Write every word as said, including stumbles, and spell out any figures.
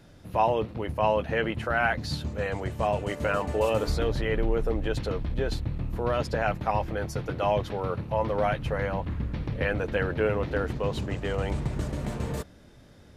Followed, we followed heavy tracks, and we followed, we found blood associated with them, just to just for us to have confidence that the dogs were on the right trail and that they were doing what they were supposed to be doing.